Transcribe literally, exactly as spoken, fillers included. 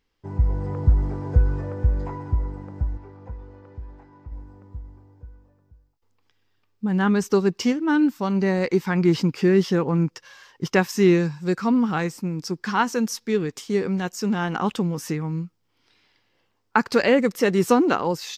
Mein Name ist Dorit Thielmann von der Evangelischen Kirche und ich darf Sie willkommen heißen zu Cars and Spirit hier im Nationalen Automuseum. Aktuell gibt es ja die Sonderausstellung